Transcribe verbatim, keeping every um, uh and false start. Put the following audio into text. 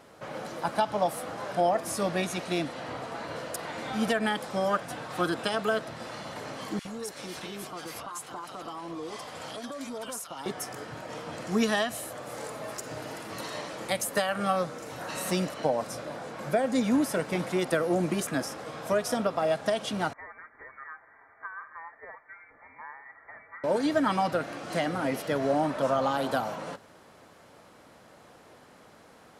a couple of ports, so basically Ethernet port for the tablet, U S B three for the fast data download, and on the other side we have external sync ports where the user can create their own business, for example by attaching a or even another camera if they want, or a LiDAR.